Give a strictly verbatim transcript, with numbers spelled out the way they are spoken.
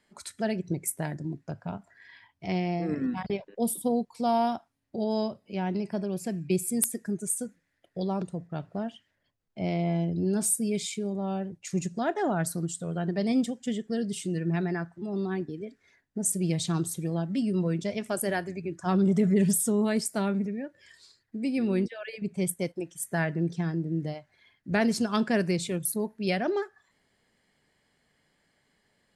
Kutuplara gitmek isterdim mutlaka. Eee, Hımm. yani o soğukla, o yani ne kadar olsa besin sıkıntısı olan topraklar. Eee, nasıl yaşıyorlar? Çocuklar da var sonuçta orada. Hani ben en çok çocukları düşünürüm. Hemen aklıma onlar gelir. Nasıl bir yaşam sürüyorlar? Bir gün boyunca en fazla herhalde bir gün tahammül edebilirim. Soğuğa hiç tahammülüm yok. Bir gün Hımm. boyunca orayı bir test etmek isterdim kendimde. Ben de şimdi Ankara'da yaşıyorum. Soğuk bir yer ama